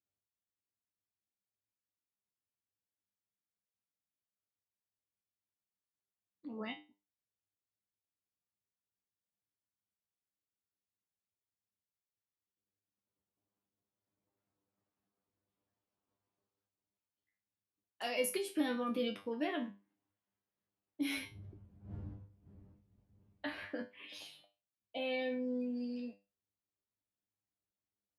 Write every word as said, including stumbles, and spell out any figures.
Ouais. Heu, est-ce que tu peux inventer le proverbe? Hem